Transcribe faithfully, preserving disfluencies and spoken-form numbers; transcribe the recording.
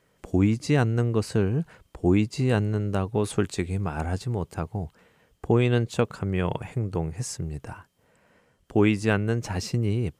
보이지 않는 것을 보이지 않는다고 솔직히 말하지 못하고 보이는 척하며 행동했습니다. 보이지 않는 자신이